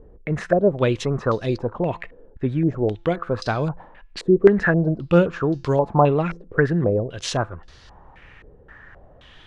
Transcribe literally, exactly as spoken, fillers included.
Instead of waiting till eight o'clock, the usual breakfast hour, Superintendent Birchall brought my last prison meal at seven.